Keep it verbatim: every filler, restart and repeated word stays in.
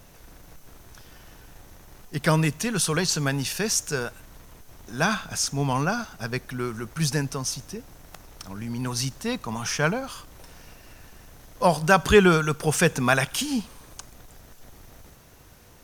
Et qu'en été, le soleil se manifeste là, à ce moment-là, avec le, le plus d'intensité, en luminosité comme en chaleur. Or, d'après le, le prophète Malachie,